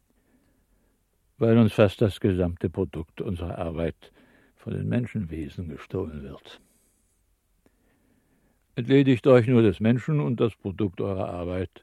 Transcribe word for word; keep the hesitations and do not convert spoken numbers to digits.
weil uns fast das gesamte Produkt unserer Arbeit von den Menschenwesen gestohlen wird. Entledigt euch nur des Menschen und das Produkt eurer Arbeit